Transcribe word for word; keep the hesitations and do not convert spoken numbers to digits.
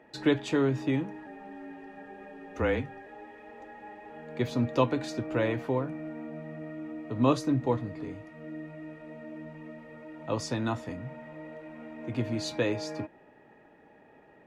scripture with you, pray, give some topics to pray for, but most importantly, I will say nothing to give you space to